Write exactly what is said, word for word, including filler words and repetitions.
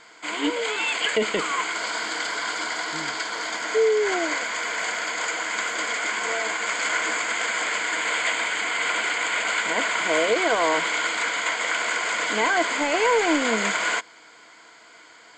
That's hail. Now it's hailing.